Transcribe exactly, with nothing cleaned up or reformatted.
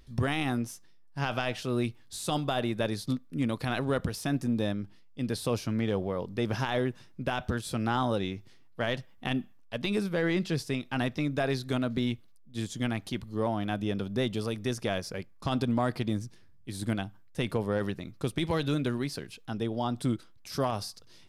brands have actually somebody that is, you know, kind of representing them in the social media world. They've hired that personality, right? And I think it's very interesting. And I think that is going to be just going to keep growing at the end of the day. Just like this guys, like content marketing is just going to take over everything because people are doing the research and they want to trust